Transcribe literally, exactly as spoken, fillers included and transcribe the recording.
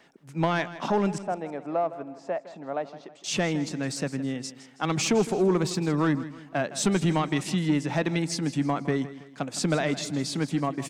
My whole understanding of love and sex and relationships changed in those seven years. And I'm sure for all of us in the room, uh, some of you might be a few years ahead of me, some of you might be kind of similar age to me, some of you might be a